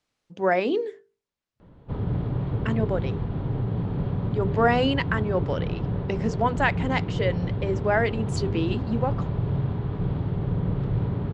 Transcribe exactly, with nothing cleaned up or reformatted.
brain and your body. Your brain and your body. Because once that connection is where it needs to be, you are